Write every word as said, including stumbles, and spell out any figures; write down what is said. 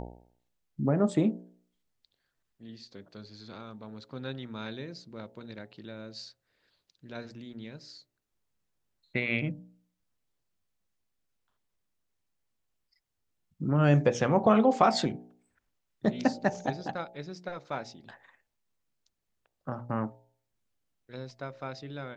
Bueno, sí. Listo, entonces ah, vamos con animales. Voy a poner aquí las, las líneas. Sí. Bueno, empecemos con algo fácil. Listo. Eso está, eso está fácil. Ajá. Eso está fácil, la